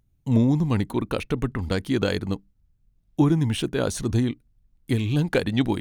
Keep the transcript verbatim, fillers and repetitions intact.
മൂന്ന് മണിക്കൂർ കഷ്ടപ്പെട്ടുണ്ടാക്കിയതായിരുന്നു, ഒരു നിമിഷത്തെ അശ്രദ്ധയിൽ എല്ലാം കരിഞ്ഞുപോയി.